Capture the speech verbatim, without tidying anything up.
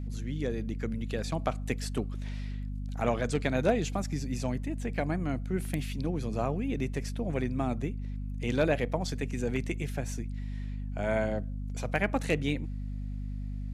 aujourd'hui euh, des communications par texto. Alors, Radio-Canada, je pense qu'ils ils ont été quand même un peu fin finaux. Ils ont dit « Ah oui, il y a des textos, on va les demander. » Et là, la réponse était qu'ils avaient été effacés. Euh, ça paraît pas très bien.